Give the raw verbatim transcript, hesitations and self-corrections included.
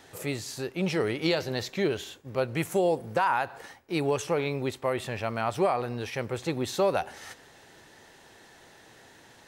His injury, he has an excuse, but before that, he was struggling with Paris Saint-Germain as well. In the Champions League, we saw that.